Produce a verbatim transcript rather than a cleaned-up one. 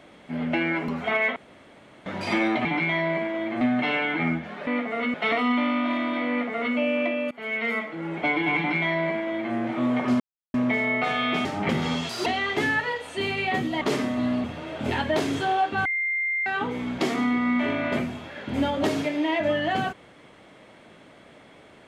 No, they can never love.